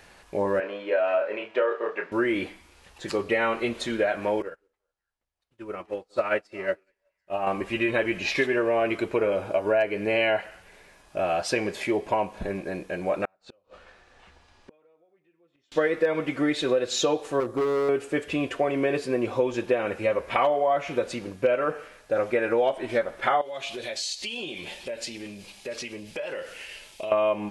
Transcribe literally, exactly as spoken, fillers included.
or any uh, any dirt or debris to go down into that motor. Do it on both sides here. Um, if you didn't have your distributor on, you could put a, a rag in there. Uh, same with fuel pump and, and, and whatnot. So, but uh, what we did was you spray it down with degreaser, let it soak for a good fifteen to twenty minutes, and then you hose it down. If you have a power washer, that's even better. That'll get it off. If you have a power washer that has steam, that's even that's even better. Um,